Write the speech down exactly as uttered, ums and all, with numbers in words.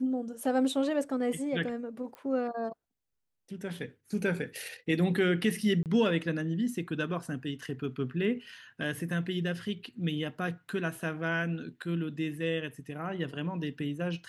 tout le monde. Ça va me changer parce qu'en Asie, il y a quand même beaucoup. euh, Tout à fait, tout à fait. Et donc, euh, qu'est-ce qui est beau avec la Namibie, c'est que d'abord, c'est un pays très peu peuplé. Euh, c'est un pays d'Afrique, mais il n'y a pas que la savane, que le désert, et cetera. Il y a vraiment des paysages